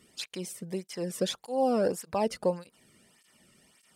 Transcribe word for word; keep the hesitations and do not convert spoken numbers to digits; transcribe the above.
сидить Сашко з батьком